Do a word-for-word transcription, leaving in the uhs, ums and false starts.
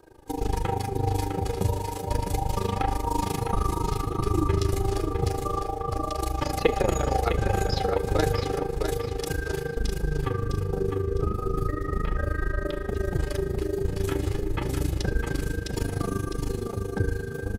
Take down their weapons real quick, real quick.